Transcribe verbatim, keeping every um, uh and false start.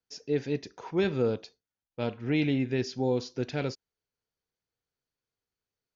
if it quivered, but really this was the telescope.